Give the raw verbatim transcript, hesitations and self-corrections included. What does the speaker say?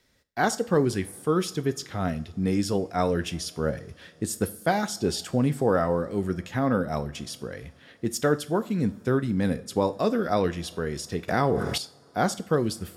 Astepro is a first-of-its-kind nasal allergy spray. It's the fastest twenty-four hour over-the-counter allergy spray. It starts working in thirty minutes, while other allergy sprays take hours. Astepro is the